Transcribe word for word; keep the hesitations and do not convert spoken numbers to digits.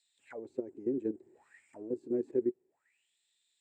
Kawasaki engine. Uh, that's a nice heavy